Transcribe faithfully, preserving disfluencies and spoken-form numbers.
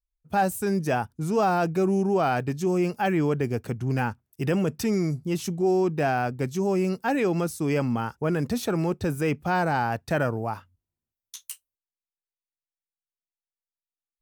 fasinja zuwa garuruwa da jihohin Arewa daga Kaduna. Idan mutum ya shigo daga jihohin Arewa maso yamma, wannan tashar motar zai fara tararwa.